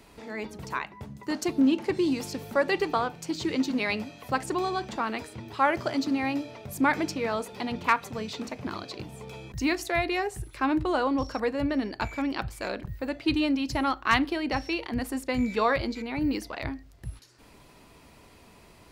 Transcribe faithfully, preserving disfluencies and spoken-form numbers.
periods of time. The technique could be used to further develop tissue engineering, flexible electronics, particle engineering, smart materials, and encapsulation technologies. Do you have story ideas? Comment below and we'll cover them in an upcoming episode. For the P D and D channel, I'm Kaylee Duffy, and this has been your Engineering Newswire.